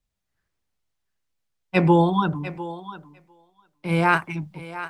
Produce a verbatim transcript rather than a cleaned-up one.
É bom, é bom. É, a- é bom.